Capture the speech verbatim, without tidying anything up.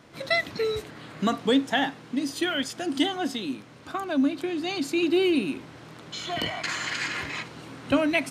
Monthly tap. Research the galaxy. Parameters A C D. Your next